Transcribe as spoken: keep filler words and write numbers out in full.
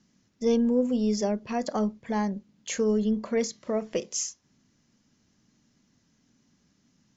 The movies are part of a plan to increase profits.